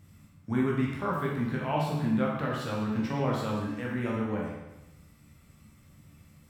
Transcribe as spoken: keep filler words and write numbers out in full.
we would be perfect and could also conduct ourselves or control ourselves in every other way.